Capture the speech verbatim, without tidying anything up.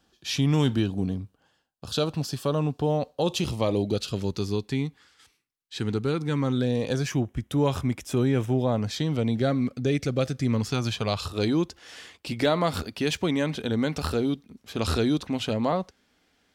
שינוי בארגונים. עכשיו את מוסיפה לנו פה עוד שכבה לעוגת שכבות הזאת, שמדברת גם על איזשהו פיתוח מקצועי עבור האנשים, ואני גם די התלבטתי עם הנושא הזה של האחריות, כי גם, כי יש פה עניין, אלמנט אחריות, של אחריות, כמו שאמרת,